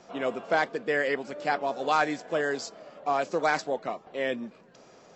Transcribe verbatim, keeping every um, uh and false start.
You know, the fact that they're able to cap off a lot of these players, uh, it's their last World Cup. And